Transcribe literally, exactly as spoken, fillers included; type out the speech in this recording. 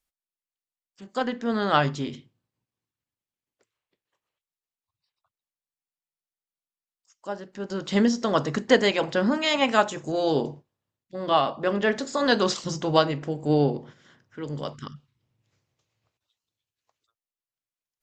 국가대표는 알지. 국가대표도 재밌었던 것 같아. 그때 되게 엄청 흥행해가지고, 뭔가 명절 특선에도 가서도 많이 보고, 그런 것 같아.